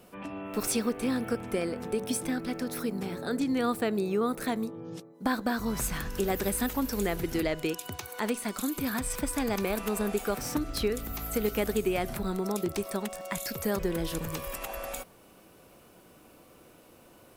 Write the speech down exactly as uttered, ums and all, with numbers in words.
Pour siroter un cocktail, déguster un plateau de fruits de mer, un dîner en famille ou entre amis, Barbarossa est l'adresse incontournable de la baie. Avec sa grande terrasse face à la mer dans un décor somptueux, c'est le cadre idéal pour un moment de détente à toute heure de la journée.